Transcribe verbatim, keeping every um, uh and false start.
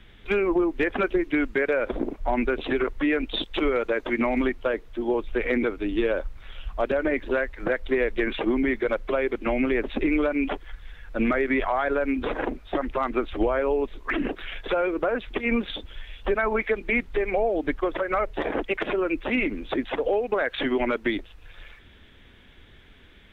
We'll definitely do better on this European tour that we normally take towards the end of the year. I don't know exact, exactly against whom we're going to play, but normally it's England and maybe Ireland. Sometimes it's Wales. So those teams, you know, we can beat them all because they're not excellent teams. It's the All Blacks we want to beat.